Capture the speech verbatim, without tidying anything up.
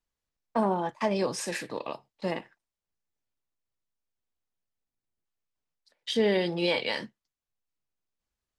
呃，他得有四十多了，对。是女演员。